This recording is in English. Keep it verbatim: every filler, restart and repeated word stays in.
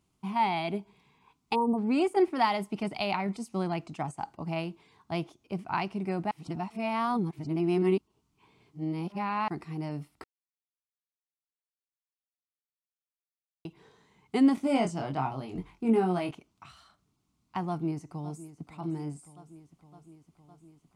head. And the reason for that is because A, I just really like to dress up, okay? Like if I could go back to different kind of in the theater, darling. You know, like, ugh, I love musicals. Love musicals. The problem is, love musicals. Love musicals. Love musicals.